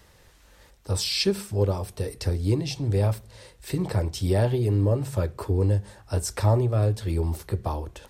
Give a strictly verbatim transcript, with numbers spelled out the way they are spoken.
Das Schiff wurde auf der italienischen Werft Fincantieri in Monfalcone als Carnival-Triumph gebaut.